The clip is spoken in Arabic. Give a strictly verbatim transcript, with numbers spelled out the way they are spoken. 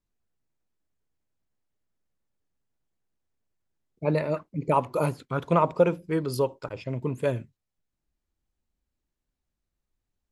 يعني انت عبق... هت- هتكون عبقري في ايه بالظبط عشان اكون فاهم؟